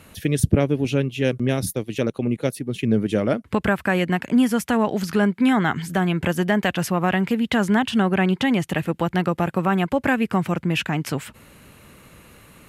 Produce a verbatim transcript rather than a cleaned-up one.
załatwienie sprawy w Urzędzie Miasta w Wydziale Komunikacji bądź innym wydziale. Poprawka jednak nie została uwzględniona. Zdaniem prezydenta Czesława Rękiewicza znaczne ograniczenie strefy płatnego parkowania poprawi komfort mieszkańców.